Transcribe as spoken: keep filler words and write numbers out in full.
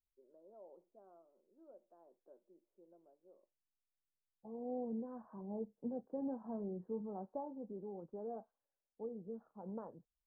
没有像热带的地区那么热。哦，那还那真的很舒服了。三十几度，我觉得我已经很满